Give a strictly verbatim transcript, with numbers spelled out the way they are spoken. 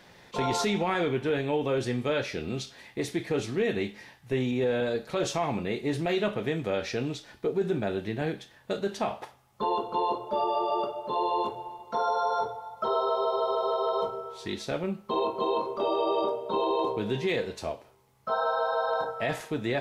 So you see why we were doing all those inversions. It's because really the uh, close harmony is made up of inversions, but with the melody note at the top. C seven with the G at the top, F with the F